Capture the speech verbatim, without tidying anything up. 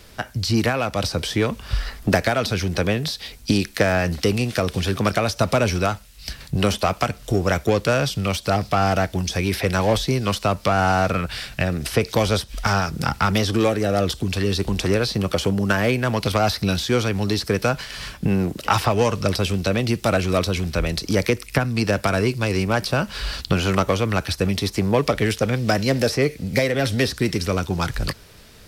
girar la percepció de cara als ajuntaments i que entenguin que el Consell Comarcal està per ajudar. No està per cobrar quotes, no està per aconseguir fer negoci, no està per eh, fer coses a, a, a més glòria dels consellers i conselleres, sinó que som una eina moltes vegades silenciosa i molt discreta a favor dels ajuntaments i per ajudar els ajuntaments. I aquest canvi de paradigma i d'imatge doncs és una cosa amb la que estem insistint molt, perquè justament veníem de ser gairebé els més crítics de la comarca, no?